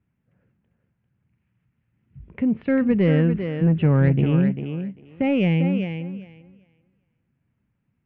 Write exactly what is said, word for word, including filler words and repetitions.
conservative, conservative majority, majority saying, saying